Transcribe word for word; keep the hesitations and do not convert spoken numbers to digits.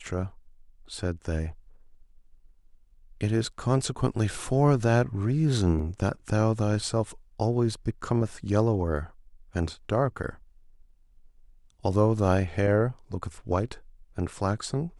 cetera, said they. It is consequently for that reason that thou thyself always becometh yellower and darker. Although thy hair looketh white and flaxen,